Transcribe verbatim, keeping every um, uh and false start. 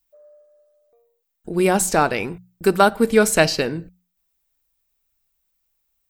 We are starting. Good luck with your session.